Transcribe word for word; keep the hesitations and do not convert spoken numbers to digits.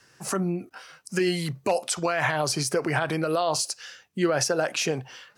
from the bot warehouses that we had in the last U S election.